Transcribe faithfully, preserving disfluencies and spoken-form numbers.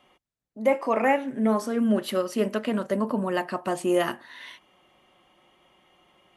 De correr no soy mucho, siento que no tengo como la capacidad.